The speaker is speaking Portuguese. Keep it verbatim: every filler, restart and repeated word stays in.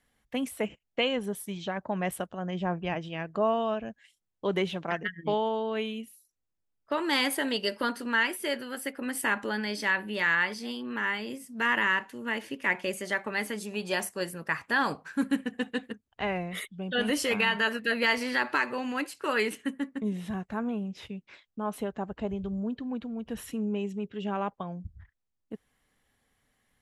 Tem certeza se já começa a planejar a viagem agora ou deixa para depois? Começa, amiga. Quanto mais cedo você começar a planejar a viagem, mais barato vai ficar. Que aí você já começa a dividir as coisas no cartão. É, bem Quando chegar a pensado. data da viagem, já pagou um monte de coisa. Exatamente. Nossa, eu tava querendo muito, muito, muito assim mesmo ir pro Jalapão.